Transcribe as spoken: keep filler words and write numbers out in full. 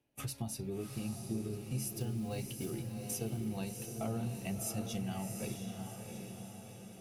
Responsibility included eastern Lake Erie, southern Lake Huron and Saginaw Bay.